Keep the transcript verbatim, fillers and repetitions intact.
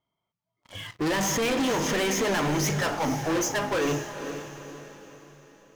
La serie ofrece la música compuesta por el